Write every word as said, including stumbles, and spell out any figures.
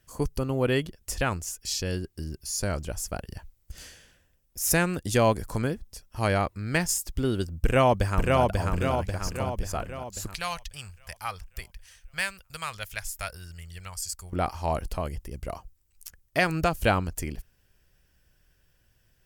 sjuttonårig transtjej i södra Sverige. Sen jag kom ut har jag mest blivit bra behandlad, bra behandlad av mina kompisar. Såklart inte alltid, men de allra flesta i min gymnasieskola har tagit det bra. Ända fram till